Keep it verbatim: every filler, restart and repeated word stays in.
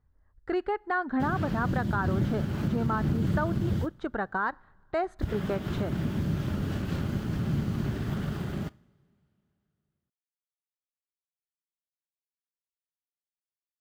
ક્રિકેટના ઘણા બધા પ્રકારો છે, જેમાંથી સૌથી ઉચ્ચ પ્રકાર ટેસ્ટ ક્રિકેટ છે.